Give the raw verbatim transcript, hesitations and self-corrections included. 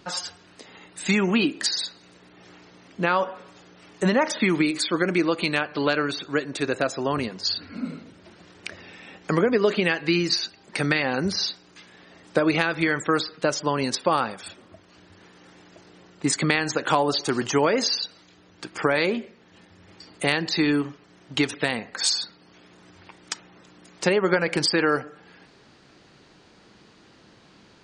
last few weeks. Now, in the next few weeks, we're going to be looking at the letters written to the Thessalonians. And we're going to be looking at these commands that we have here in First Thessalonians five. These commands that call us to rejoice, to pray, and to give thanks. Today we're going to consider